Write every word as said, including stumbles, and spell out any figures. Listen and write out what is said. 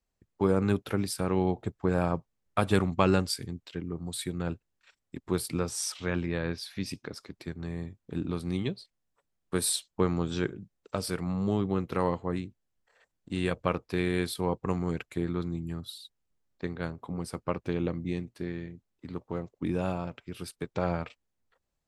pueda neutralizar o que pueda hallar un balance entre lo emocional y pues las realidades físicas que tiene el- los niños, pues podemos lle- hacer muy buen trabajo ahí. Y aparte eso va a promover que los niños tengan como esa parte del ambiente y lo puedan cuidar y respetar.